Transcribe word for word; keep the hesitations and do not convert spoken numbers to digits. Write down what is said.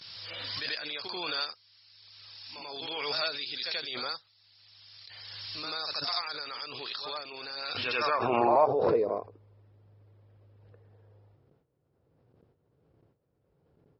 بأن يكون موضوع هذه الكلمة ما قد أعلن عنه إخواننا جزاهم الله خيرا.